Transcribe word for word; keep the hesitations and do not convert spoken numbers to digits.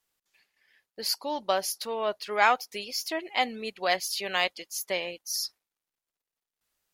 The school bus toured throughout the Eastern and Midwest United States.